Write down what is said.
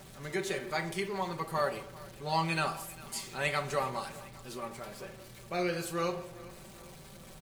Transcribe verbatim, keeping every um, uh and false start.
I'm in good shape. If I can keep him on the Bacardi long enough, I think I'm drawing life, is what I'm trying to say. By the way, this robe,